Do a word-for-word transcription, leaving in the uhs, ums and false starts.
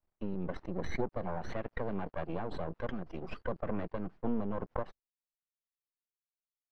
i investigació per a la cerca de materials alternatius que permeten un menor cost